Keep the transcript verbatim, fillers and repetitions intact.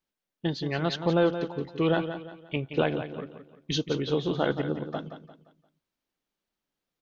Enseñó en la Escuela de Horticultura en Klagenfurt y supervisó sus jardines botánicos.